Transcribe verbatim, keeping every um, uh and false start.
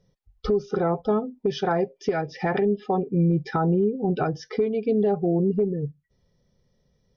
Tushratta beschreibt sie als Herrin von Mitanni und als Königin der hohen Himmel.